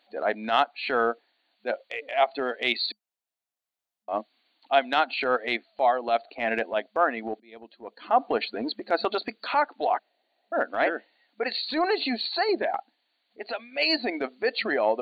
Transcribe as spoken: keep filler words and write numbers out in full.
I'm not sure that after a uh, I'm not sure a far-left candidate like Bernie will be able to accomplish things because he'll just be cock-blocked, right? Sure. But as soon as you say that, it's amazing the vitriol, the